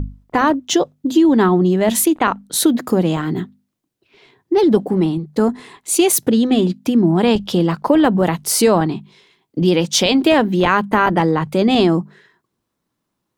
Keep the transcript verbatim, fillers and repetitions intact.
taggio di una università sudcoreana. Nel documento si esprime il timore che la collaborazione, di recente avviata dall'Ateneo,